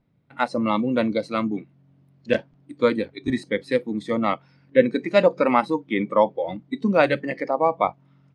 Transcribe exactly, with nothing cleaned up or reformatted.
asam lambung dan gas lambung. Dah, itu aja. Itu dispepsia fungsional. Dan ketika dokter masukin teropong, itu nggak ada penyakit apa-apa.